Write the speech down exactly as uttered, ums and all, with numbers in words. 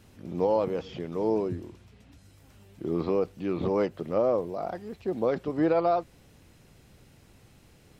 nove assinou e, e os outros dezoito não. Larga esse manjo, tu vira nada.